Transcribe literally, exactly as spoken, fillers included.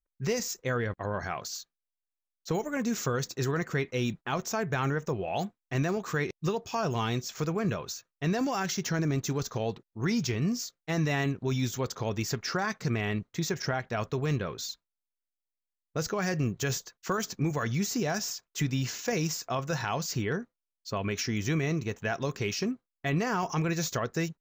this area of our house. So what we're going to do first is we're going to create a outside boundary of the wall, and then we'll create little polylines for the windows. And then we'll actually turn them into what's called regions, and then we'll use what's called the subtract command to subtract out the windows. Let's go ahead and just first move our U C S to the face of the house here. So I'll make sure you zoom in to get to that location. And now I'm going to just start the